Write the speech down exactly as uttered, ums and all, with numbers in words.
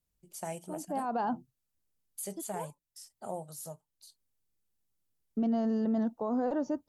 ست ساعات كام مثلا. ساعة بقى؟ ست ستة. ساعات. اه بالظبط. من ال... من القاهرة ست